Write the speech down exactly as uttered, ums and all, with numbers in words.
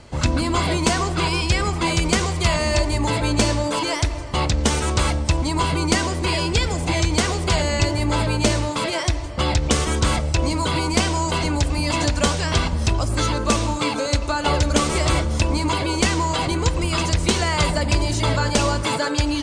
Nie mów mi, nie mów mi, nie mów mi, nie mów nie, nie mów mi, nie mów nie. Nie mów mi, nie mów mi, nie mów mi, nie mów nie, nie mów mi, nie mów nie. Nie mów mi, nie mów, nie mów mi jeszcze trochę. Otwórzmy pokój wypalonym rokiem. Nie mów mi, nie mów, nie mów mi jeszcze chwilę. Zamienię się w anioła, ty zamienisz